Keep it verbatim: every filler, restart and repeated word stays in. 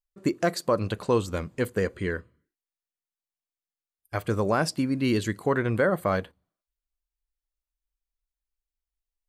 Click the X button to close them if they appear. After the last D V D is recorded and verified,